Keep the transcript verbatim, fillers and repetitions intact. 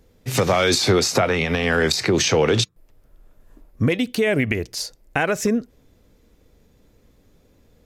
For those who are studying an area of skill shortage. Medicare rebates. அரசின்